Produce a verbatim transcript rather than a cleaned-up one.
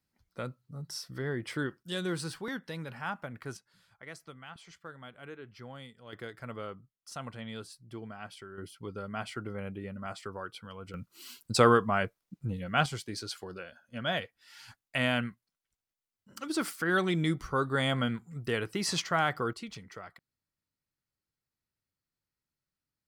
That that's very true. Yeah, there was this weird thing that happened because I guess the master's program, I, I did a joint, like a kind of a simultaneous dual master's with a master of divinity and a master of arts and religion. And so I wrote my, you know, master's thesis for the M A, and it was a fairly new program, and they had a thesis track or a teaching track.